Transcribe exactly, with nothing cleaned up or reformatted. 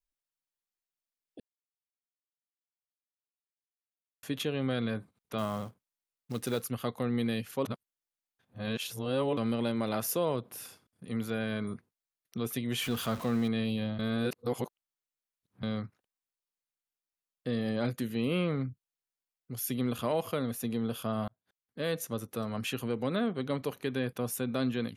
הפיצ'רים האלה, אתה מוצא לעצמך כל מיני פולדר, יש זרעו, אתה אומר להם מה לעשות, אם זה להשיג בשבילך כל מיני על טבעיים, משיגים לך אוכל, משיגים לך עץ, ואז אתה ממשיך ובונה, וגם תוך כדי אתה עושה דנג'נים.